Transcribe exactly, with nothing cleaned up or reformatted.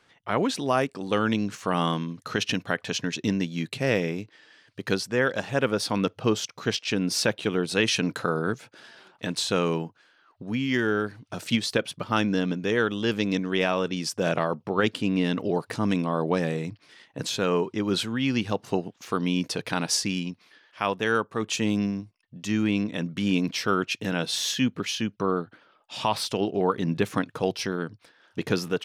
I always like learning from Christian practitioners in the U K because they're ahead of us on the post-Christian secularization curve. And so we're a few steps behind them, and they're living in realities that are breaking in or coming our way. And so it was really helpful for me to kind of see how they're approaching doing and being church in a super, super hostile or indifferent culture, because the